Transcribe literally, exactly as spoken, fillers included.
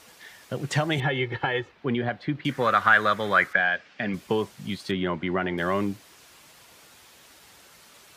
Tell me how you guys, when you have two people at a high level like that, and both used to, you know, be running their own